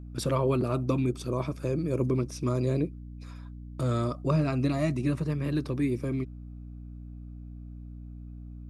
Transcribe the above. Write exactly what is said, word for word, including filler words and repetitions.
بصراحه هو اللي عاد ضمي بصراحه، فاهم؟ يا رب ما تسمعني يعني. آه واحد عندنا عادي كده فاتح محل طبيعي، فاهم؟